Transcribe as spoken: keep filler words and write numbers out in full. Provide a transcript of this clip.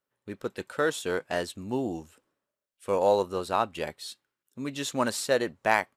we put the cursor as move for all of those objects. And we just want to set it back